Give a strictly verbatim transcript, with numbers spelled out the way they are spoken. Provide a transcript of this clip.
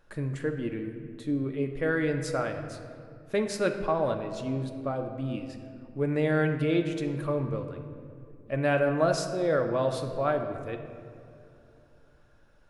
contributor to apiarian science, thinks that pollen is used by the bees when they are engaged in comb building, and that unless they are well supplied with it,